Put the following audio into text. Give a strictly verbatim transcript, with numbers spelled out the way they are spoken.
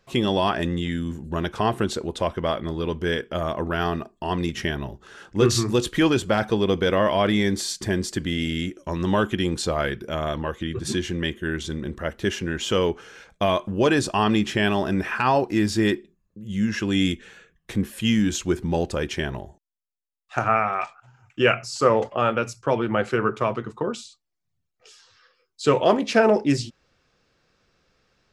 a lot, and you run a conference that we'll talk about in a little bit uh, around omni-channel. Let's mm-hmm. let's peel this back a little bit. Our audience tends to be on the marketing side, uh, marketing mm-hmm. decision makers and, and practitioners. So uh, what is omni-channel, and how is it usually confused with multi-channel? Haha. Yeah, so uh, that's probably my favorite topic, of course. So omni-channel is